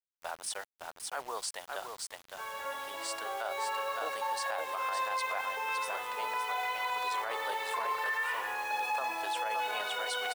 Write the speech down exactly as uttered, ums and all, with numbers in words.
Vavasor, Vavasor, I will stand up. I will stand up. He stood up, stood up, holding his hat behind his back, his left hand, his left hand, with his right leg, his right leg forward, and the thumb of his right hand, right,